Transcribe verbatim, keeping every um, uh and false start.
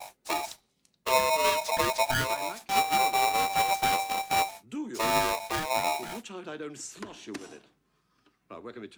Do you? Well, watch out I don't smash you with it. Right, where can we turn?